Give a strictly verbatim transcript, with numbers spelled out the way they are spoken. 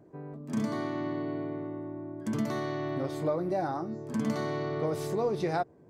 No slowing down. Go as slow as you have.